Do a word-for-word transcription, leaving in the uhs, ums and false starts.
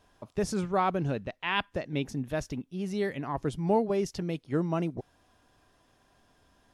This is Robinhood, the app that makes investing easier and offers more ways to make your money work.